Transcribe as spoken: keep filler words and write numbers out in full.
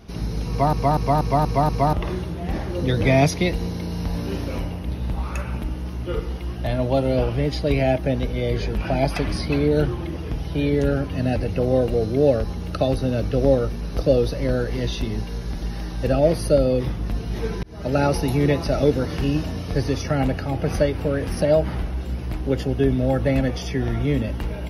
Bar, bar, bar, bar, bar, bar. Your gasket. And what will eventually happen is your plastics here, here, and at the door will warp, causing a door close error issue. It also allows the unit to overheat because it's trying to compensate for itself, which will do more damage to your unit.